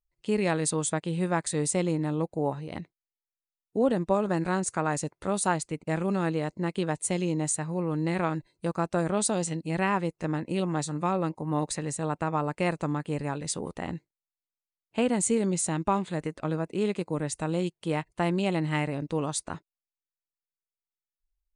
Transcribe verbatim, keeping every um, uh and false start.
Kirjallisuusväki hyväksyi Célineen lukuohjeen. Uuden polven ranskalaiset prosaistit ja runoilijat näkivät Célineessä hullun neron, joka toi rosoisen ja räävittömän ilmaisun vallankumouksellisella tavalla kertomakirjallisuuteen. Heidän silmissään pamfletit olivat ilkikurista leikkiä tai mielenhäiriön tulosta.